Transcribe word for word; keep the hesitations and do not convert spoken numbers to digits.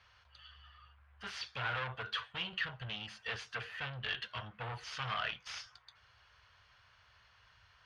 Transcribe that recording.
This battle between companies is defended on both sides.